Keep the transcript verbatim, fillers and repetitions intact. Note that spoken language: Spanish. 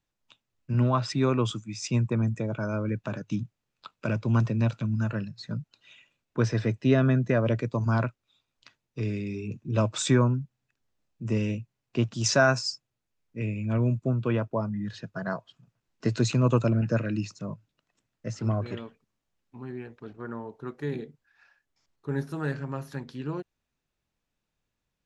no ha sido lo suficientemente agradable para ti, para tú mantenerte en una relación, pues efectivamente habrá que tomar eh, la opción de que quizás eh, en algún punto ya puedan vivir separados, ¿no? Te estoy siendo totalmente realista, estimado Kirk. Pero, muy bien, pues bueno, creo que con esto me deja más tranquilo.